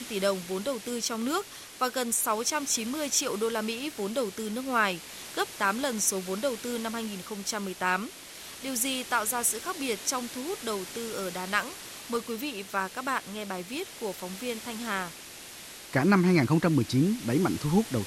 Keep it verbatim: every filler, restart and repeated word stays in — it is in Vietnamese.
tỷ đồng vốn đầu tư trong nước và gần sáu trăm chín mươi triệu đô la Mỹ vốn đầu tư nước ngoài, gấp tám lần số vốn đầu tư năm hai nghìn không trăm mười tám. Điều gì tạo ra sự khác biệt trong thu hút đầu tư ở Đà Nẵng? Mời quý vị và các bạn nghe bài viết của phóng viên Thanh Hà. Cả năm hai nghìn không trăm mười chín, đẩy mạnh thu hút đầu